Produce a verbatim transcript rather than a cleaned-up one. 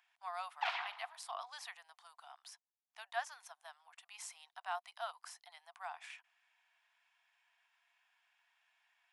Moreover, I never saw a lizard in the Blue Gums, though dozens of them were to be seen about the oaks and in the brush.